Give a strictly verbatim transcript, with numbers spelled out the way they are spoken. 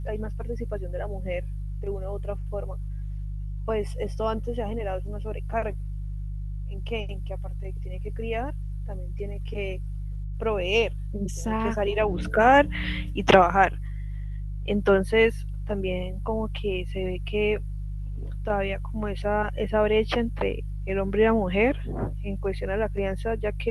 hay más participación de la mujer de una u otra forma, pues esto antes se ha generado una sobrecarga. ¿En qué? En que aparte de que tiene que criar, también tiene que proveer, tiene que salir a buscar y trabajar. Entonces también como que se ve que todavía como esa, esa brecha entre el hombre y la mujer en cuestión a la crianza, ya que